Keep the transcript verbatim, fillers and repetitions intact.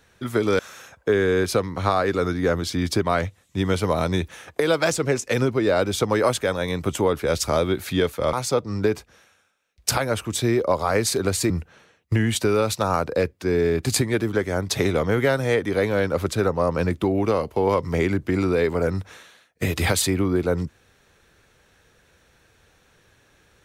tilfældet, øh, som har et eller andet, de gerne vil sige til mig, Nima Samani, eller hvad som helst andet på hjerte, så må I også gerne ringe ind på tooghalvfjerds tredive fireogfyrre. Bare sådan lidt trænger sgu til at rejse eller se nye steder snart, at øh, det tænker jeg, det vil jeg gerne tale om. Jeg vil gerne have, at I ringer ind og fortæller mig om anekdoter og prøver at male et billede af, hvordan øh, det har set ud et eller andet